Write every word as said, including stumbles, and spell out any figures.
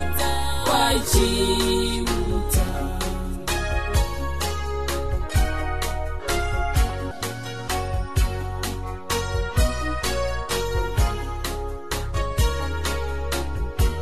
wachiuta